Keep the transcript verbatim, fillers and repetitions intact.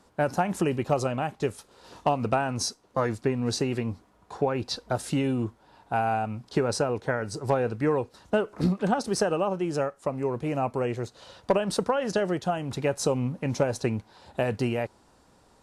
Uh, thankfully, because I'm active on the bands, I've been receiving quite a few um, Q S L cards via the Bureau. Now, it has to be said, a lot of these are from European operators, but I'm surprised every time to get some interesting uh, D X.